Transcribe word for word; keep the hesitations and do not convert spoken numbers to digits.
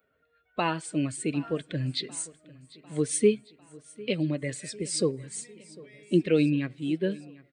passam a ser importantes. Você é uma dessas pessoas. Entrou em minha vida